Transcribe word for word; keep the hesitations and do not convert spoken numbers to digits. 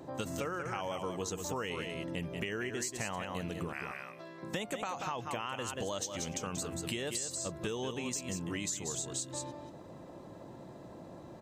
The third, however, was afraid and buried his talent in the ground. Think about how God has blessed you in terms of gifts, abilities, and resources.